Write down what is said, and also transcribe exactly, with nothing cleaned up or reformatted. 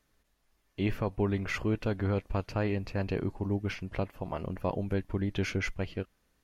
Eva Bulling-Schröter gehört parteiintern der Ökologischen Plattform an und war umweltpolitische Sprecherin.